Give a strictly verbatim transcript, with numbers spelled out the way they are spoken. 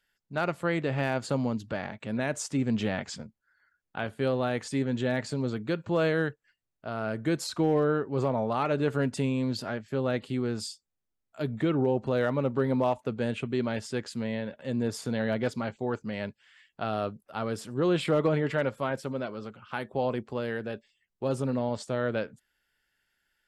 not afraid to have someone's back, and that's Steven Jackson. I feel like Steven Jackson was a good player, uh, good scorer, was on a lot of different teams. I feel like he was a good role player. I'm going to bring him off the bench. He'll be my sixth man in this scenario. I guess my fourth man. Uh, I was really struggling here trying to find someone that was a high quality player that wasn't an all-star, that